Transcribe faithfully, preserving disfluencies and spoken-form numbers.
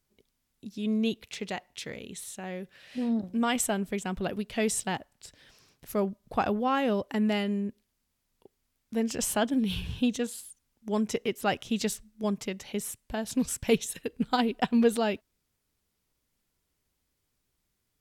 unique trajectory. So mm. my son, for example, like we co-slept for a, quite a while, and then then just suddenly he just wanted, it's like he just wanted his personal space at night and was like,